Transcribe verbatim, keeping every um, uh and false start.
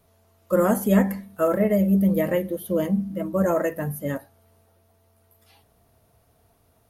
Kroaziak aurrera egiten jarraitu zuen denbora horretan zehar.